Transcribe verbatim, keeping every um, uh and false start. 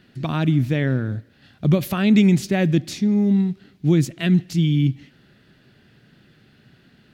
body there, but finding instead the tomb was empty.